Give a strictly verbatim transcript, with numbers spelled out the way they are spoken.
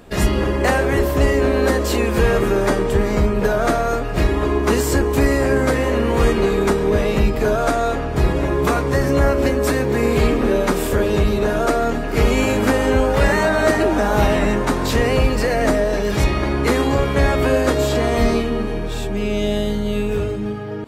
Everything that you've ever dreamed of disappearing when you wake up, but there's nothing to be afraid of. Even when the night changes, it will never change me and you.